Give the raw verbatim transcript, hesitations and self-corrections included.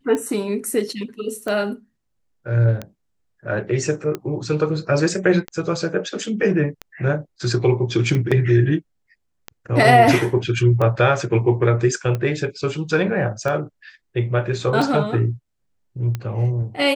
Assim, o que você tinha postado. É, aí você, tá- você não tá, cons- às vezes você perde, você torce até para o seu time perder, né? Se você colocou para o seu time perder ali, então você É, colocou para o seu time empatar, você colocou para ter escanteio, você- seu time não precisa nem ganhar, sabe? Tem que bater só no aham. escanteio. Então.